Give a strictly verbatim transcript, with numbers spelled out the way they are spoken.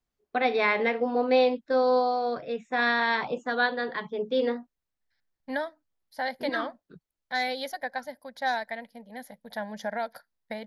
por allá en algún momento esa, esa banda argentina? No, ¿sabes que No. no? Eh, y eso que acá se escucha, acá en Argentina se escucha mucho rock,